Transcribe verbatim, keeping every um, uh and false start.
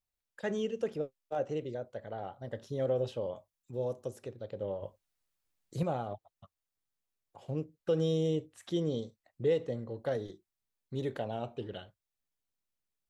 家にいるときはテレビがあったから、なんか金曜ロードショー、ぼーっとつけてたけど、今、本当に月にれいてんごかい見るかなってぐらい。